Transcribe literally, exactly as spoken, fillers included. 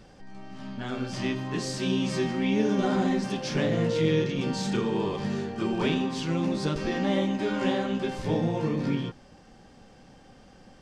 Now as if the seas had realized the tragedy in store, the waves rose up in anger and before a week